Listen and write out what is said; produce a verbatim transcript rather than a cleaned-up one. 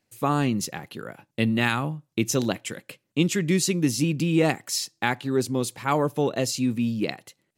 defines Acura, and now it's electric. Introducing the Z D X, Acura's most powerful S U V yet.